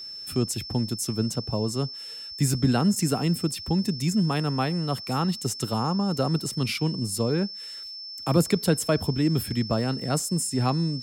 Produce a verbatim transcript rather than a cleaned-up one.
vierzig Punkte zur Winterpause. Diese Bilanz, diese einundvierzig Punkte, die sind meiner Meinung nach gar nicht das Drama. Damit ist man schon im Soll. Aber es gibt halt zwei Probleme für die Bayern. Erstens, sie haben